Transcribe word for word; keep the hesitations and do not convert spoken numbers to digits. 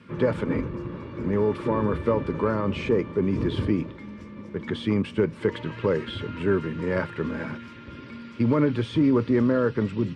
deafening, and the old farmer felt the ground shake beneath his feet. But Qasim stood fixed in place, observing the aftermath. He wanted to see what the Americans would